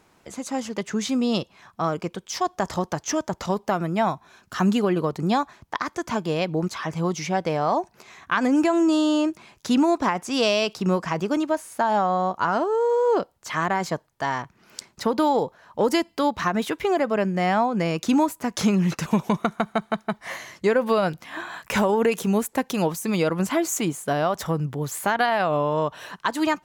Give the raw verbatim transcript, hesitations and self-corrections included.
세차하실 때 조심히 어, 이렇게 또 추웠다 더웠다 추웠다 더웠다 하면요 감기 걸리거든요. 따뜻하게 몸 잘 데워주셔야 돼요. 안은경님 기모 바지에 기모 가디건 입었어요. 아우 잘하셨다. 저도 어제 또 밤에 쇼핑을 해버렸네요. 네, 기모 스타킹을 또. 여러분, 겨울에 기모 스타킹 없으면 여러분 살 수 있어요? 전 못 살아요. 아주 그냥